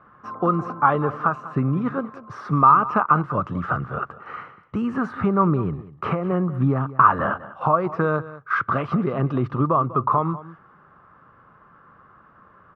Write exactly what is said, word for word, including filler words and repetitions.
uns eine faszinierend smarte Antwort liefern wird. Dieses Phänomen kennen wir alle. Heute sprechen wir endlich drüber und bekommen